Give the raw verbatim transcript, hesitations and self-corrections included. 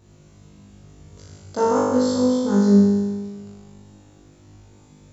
томатный соус на зиму